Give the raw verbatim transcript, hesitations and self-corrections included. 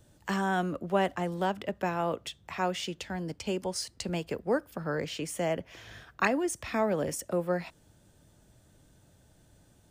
Um, what I loved about how she turned the tables to make it work for her is she said, I was powerless over